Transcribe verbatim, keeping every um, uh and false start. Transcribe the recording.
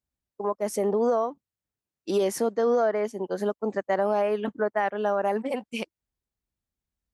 como que se endeudó y esos deudores entonces lo contrataron a él y lo explotaron laboralmente.